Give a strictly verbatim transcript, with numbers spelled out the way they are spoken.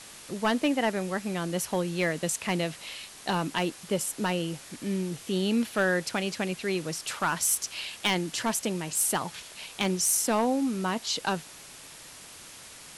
one thing that I've been working on this whole year, this kind of, um, I this my mm, theme for twenty twenty-three was trust and trusting myself. And so much of